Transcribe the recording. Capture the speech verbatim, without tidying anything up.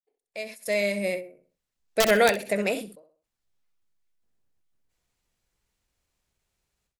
Este, pero no, él está en México.